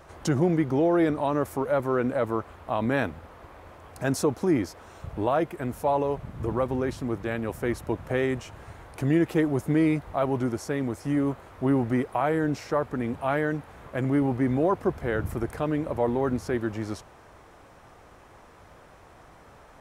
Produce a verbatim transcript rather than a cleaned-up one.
to whom be glory and honor forever and ever. Amen. And so please, like and follow the Revelation with Daniel Facebook page. Communicate with me. I will do the same with you. We will be iron sharpening iron, and we will be more prepared for the coming of our Lord and Savior Jesus Christ.